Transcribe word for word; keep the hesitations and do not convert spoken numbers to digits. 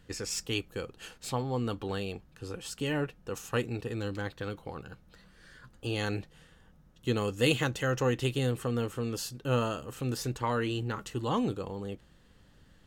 is a scapegoat, someone to blame, because they're scared, they're frightened, and they're backed in a corner. And, you know, they had territory taken from the from the uh, from the Centauri not too long ago, only